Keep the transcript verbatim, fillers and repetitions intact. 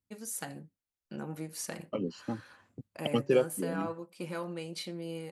Vivo sem, não vivo sem. Olha só, é uma Eh, dança terapia, é né. algo que realmente me